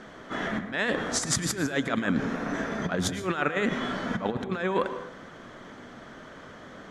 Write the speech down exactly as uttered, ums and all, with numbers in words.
Mais suspicion est quand même. Bah, je on arrête, bah, retourne à yo.